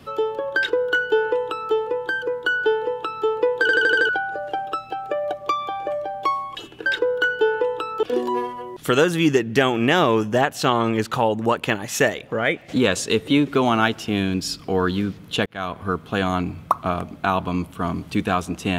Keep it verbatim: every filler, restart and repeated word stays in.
For those of you that don't know, that song is called What Can I Say, right? Yes, if you go on iTunes or you check out her Play On uh, album from two thousand ten,